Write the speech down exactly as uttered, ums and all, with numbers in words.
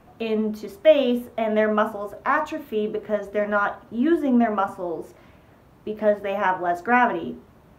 into space and their muscles atrophy because they're not using their muscles because they have less gravity.